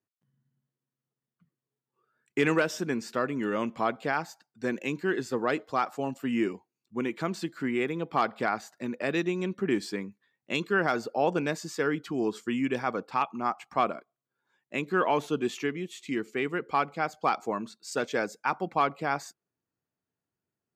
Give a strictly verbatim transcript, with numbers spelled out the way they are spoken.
Interested in starting your own podcast? Then Anchor is the right platform for you. When it comes to creating a podcast and editing and producing, Anchor has all the necessary tools for you to have a top-notch product. Anchor also distributes to your favorite podcast platforms such as Apple Podcasts,